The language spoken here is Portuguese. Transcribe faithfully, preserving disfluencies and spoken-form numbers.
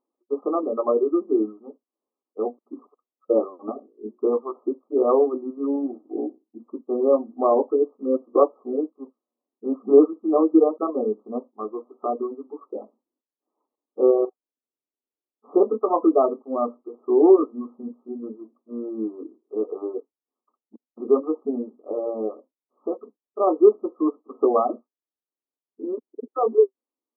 estacionamento, na maioria das vezes, né? É o que esperam, né? Então é você que é o nível o, que tenha maior conhecimento do assunto, mesmo que não diretamente, né? Mas você sabe onde buscar. É, sempre tomar cuidado com as pessoas, no sentido de que, é, é, digamos assim, é, sempre trazer as pessoas para o seu lado e trazer